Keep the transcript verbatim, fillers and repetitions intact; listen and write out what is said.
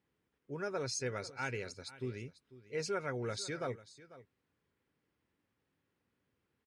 Una de les seves àrees d'estudi és la regulació del